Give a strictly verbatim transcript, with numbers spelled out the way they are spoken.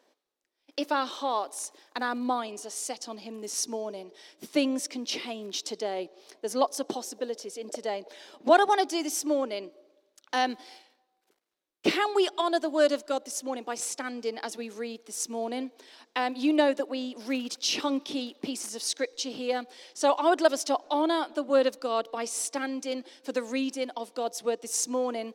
If our hearts and our minds are set on him this morning, things can change today. There's lots of possibilities in today. What I want to do this morning, um, can we honour the word of God this morning by standing as we read this morning? Um, you know that we read chunky pieces of scripture here. So I would love us to honour the word of God by standing for the reading of God's word this morning.